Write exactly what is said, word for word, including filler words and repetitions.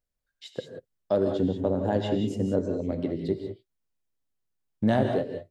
İşte aracını falan her şeyini senin hazırlaman gerekecek. Nerede?